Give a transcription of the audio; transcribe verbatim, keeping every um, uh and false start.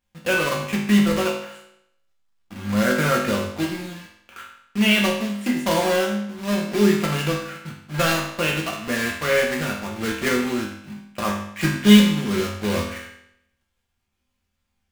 Chắc là bằng chip pin đó bác ạ. Mấy cái là kiểu cũng nghe nó cũng xịn xó mà. Ui thằng ấy nó ra khoe với bạn bè, khoe với cả mọi người kêu ui tao chip pin rồi là vừa